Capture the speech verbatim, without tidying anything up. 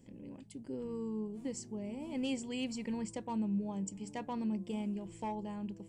And we want to go this way. And these leaves, you can only step on them once. If you step on them again, you'll fall down to the